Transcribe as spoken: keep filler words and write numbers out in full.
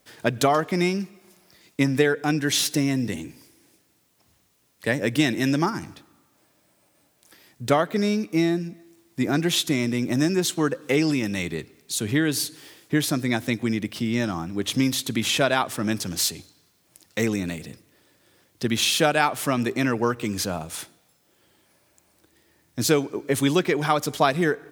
a darkening in their understanding. Okay, again, in the mind. Darkening in the understanding, and then this word alienated. So here is, here's something I think we need to key in on, which means to be shut out from intimacy. Alienated. To be shut out from the inner workings of. And so if we look at how it's applied here,